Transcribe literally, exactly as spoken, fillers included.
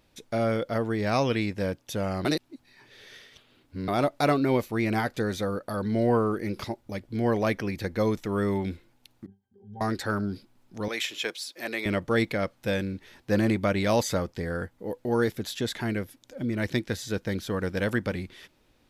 a, a reality that um, and it, I don't I don't know if reenactors are are more in, like more likely to go through long-term relationships ending in a breakup than than anybody else out there, or or if it's just kind of, I mean, I think this is a thing sort of that everybody